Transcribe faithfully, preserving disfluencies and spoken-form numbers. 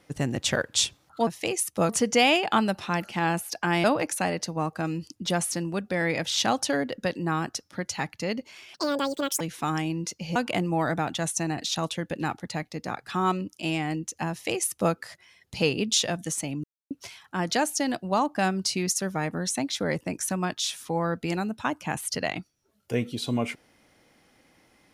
within the church. Well, Facebook. Today on the podcast, I'm so excited to welcome Justin Woodbury of Sheltered But Not Protected. And uh, you can actually find his blog and more about Justin at sheltered but not protected dot com and a Facebook page of the same name. Uh, Justin, welcome to Survivor Sanctuary. Thanks so much for being on the podcast today. Thank you so much.